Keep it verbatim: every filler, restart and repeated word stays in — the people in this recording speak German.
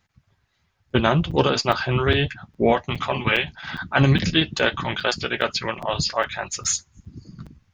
Benannt wurde es nach Henry Wharton Conway, einem Mitglied der Kongressdelegation aus Arkansas.